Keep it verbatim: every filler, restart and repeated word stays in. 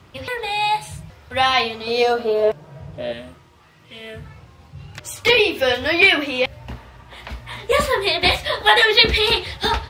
You hear, miss? Ryan, are you here? Uh, yeah. Stephen, are you here? Yes, I'm here, miss. My nose is pink.